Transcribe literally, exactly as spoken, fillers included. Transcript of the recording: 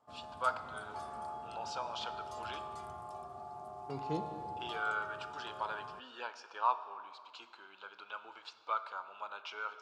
feedback de mon ancien chef de projet. Ok. Et euh, bah, du coup, j'avais parlé avec lui hier, et cetera, pour lui expliquer qu'il avait donné un mauvais feedback à mon manager, et cetera.